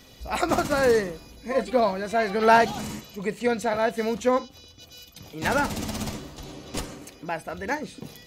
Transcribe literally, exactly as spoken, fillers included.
Vamos ahí. Let's go. Ya sabéis, con like, suscripción se agradece mucho. Y nada, bastante nice.